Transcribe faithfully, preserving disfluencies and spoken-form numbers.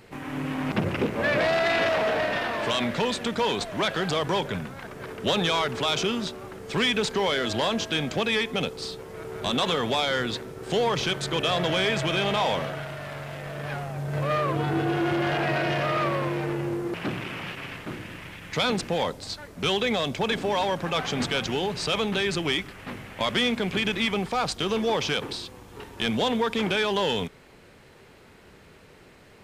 From coast to coast, records are broken. One-yard flashes, three destroyers launched in twenty-eight minutes. Another wires, four ships go down the ways within an hour. Transports, building on twenty-four hour production schedule, seven days a week, are being completed even faster than warships. In one working day alone,